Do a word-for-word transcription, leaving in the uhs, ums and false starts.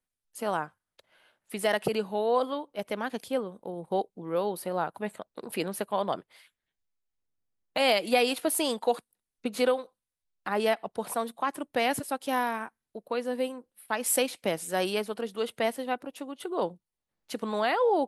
Sei lá. Fizeram aquele rolo. É temaki aquilo? O, ro o roll, sei lá. Como é que. Enfim, não sei qual é o nome. É, e aí, tipo assim, cor- pediram. Aí a a porção de quatro peças, só que a o coisa vem. Faz seis peças. Aí as outras duas peças vai pro to go to go. Tipo, não é o